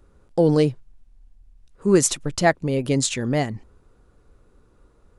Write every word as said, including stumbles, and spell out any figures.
Only, who is to protect me against your men?